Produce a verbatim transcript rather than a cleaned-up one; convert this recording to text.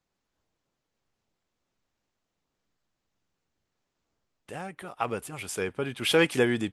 D'accord. Ah bah tiens, je savais pas du tout. Je savais qu'il avait eu des